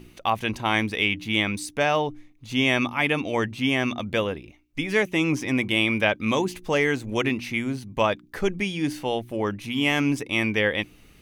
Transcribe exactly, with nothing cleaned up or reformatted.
oftentimes a G M spell, G M item, or G M ability. These are things in the game that most players wouldn't choose, but could be useful for G Ms and their